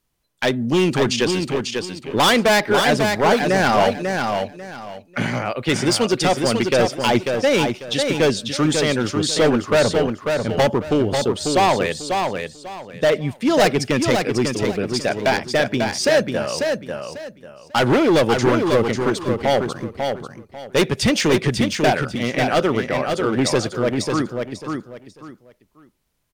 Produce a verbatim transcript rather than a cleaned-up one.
I lean towards I lean towards Justice Fields. Linebacker, Linebacker as of right as now. Of right now. now okay, so this one's a okay, tough so one because, one because I think I just think because just Drew because Sanders Drew was so incredible, so incredible and Bumper Pool was so solid, solid, that you feel like it's going to take at least a little bit of a step back. That being said, though, I really love what Jordan Cook and Chris Paul bring. They potentially could be better in other regards, or at least as a collective group.